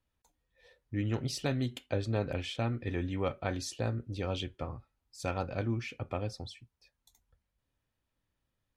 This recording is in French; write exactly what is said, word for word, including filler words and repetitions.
L'Union islamique Ajnad al-Cham et le Liwa al-Islam dirigé par Zarad Allouche apparaissent ensuite.